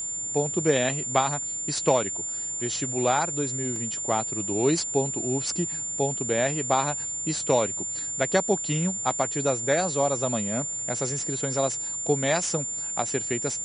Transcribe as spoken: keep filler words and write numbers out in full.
ponto br barra histórico. Vestibular dois mil e vinte e quatro dois ponto u f s c ponto br barra histórico. Daqui a pouquinho, a partir das dez horas da manhã, essas inscrições elas começam a ser feitas